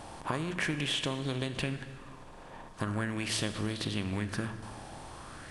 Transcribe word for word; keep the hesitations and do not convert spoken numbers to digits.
Are you truly stronger, Linton, than when we separated in winter?